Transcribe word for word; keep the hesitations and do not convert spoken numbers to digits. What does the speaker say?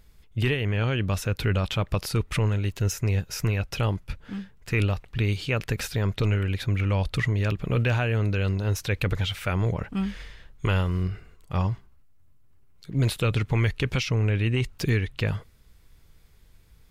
grej, men jag har ju bara sett hur det där trappats upp från en liten sne, snedtramp mm. till att bli helt extremt, och nu är det liksom rullator som hjälper. Och det här är under en, en sträcka på kanske fem år. Mm. Men ja. Men stöter du på mycket personer i ditt yrke